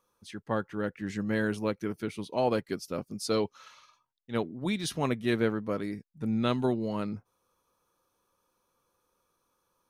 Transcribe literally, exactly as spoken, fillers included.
your park directors, your mayors, elected officials, all that good stuff. And so, you know, we just want to give everybody the number one